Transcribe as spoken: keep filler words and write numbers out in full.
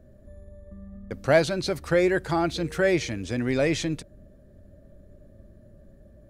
The presence of crater concentrations in relation to